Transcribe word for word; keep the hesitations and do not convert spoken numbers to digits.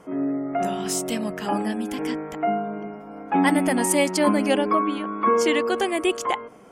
どうしても顔が見たかった。あなたの成長の喜びを知ることができた。